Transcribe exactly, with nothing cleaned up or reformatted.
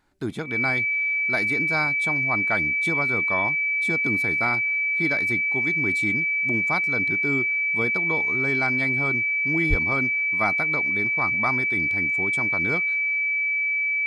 từ trước đến nay lại diễn ra trong hoàn cảnh chưa bao giờ có, chưa từng xảy ra khi đại dịch cô vít mười chín bùng phát lần thứ tư với tốc độ lây lan nhanh hơn, nguy hiểm hơn và tác động đến khoảng ba mươi tỉnh, thành phố trong cả nước.